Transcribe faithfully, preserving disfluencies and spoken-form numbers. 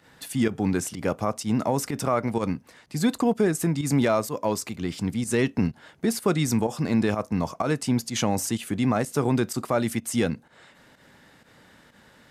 vier Bundesliga-Partien ausgetragen wurden. Die Südgruppe ist in diesem Jahr so ausgeglichen wie selten. Bis vor diesem Wochenende hatten noch alle Teams die Chance, sich für die Meisterrunde zu qualifizieren.